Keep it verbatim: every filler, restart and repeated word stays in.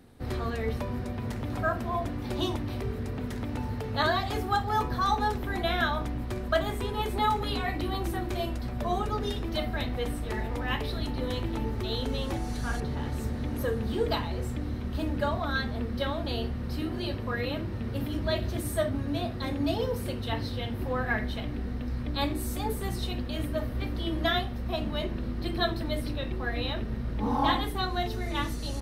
Colors purple, pink. Now that is what we'll call them for now, but as you guys know, we are doing something totally different this year, and we're actually doing a naming contest. So you guys can go on and donate to the aquarium if you'd like to submit a name suggestion for our chick. And since this chick is the fifty-ninth penguin to come to Mystic Aquarium, that is how much we're asking